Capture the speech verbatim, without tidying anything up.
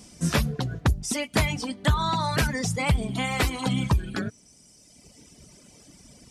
See things you don't understand.